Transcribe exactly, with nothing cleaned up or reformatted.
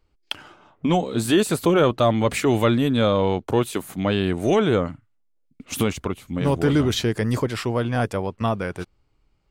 Ну, здесь история там вообще увольнения против моей воли. Что значит против моей Но воли? Но ты любишь человека, не хочешь увольнять, а вот надо это.